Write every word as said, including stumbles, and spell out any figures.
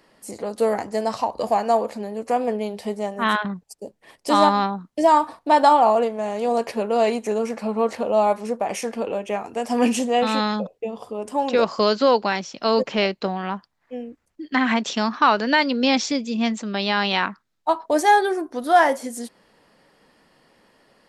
几个做软件的好的话，那我可能就专门给你推荐那几个啊公司。就像啊就像麦当劳里面用的可乐一直都是可口可乐，而不是百事可乐这样，但他们之间是嗯，有有合同的。就合作关系。OK，懂了，嗯。那还挺好的。那你面试今天怎么样呀？哦，我现在就是不做 I T 咨询。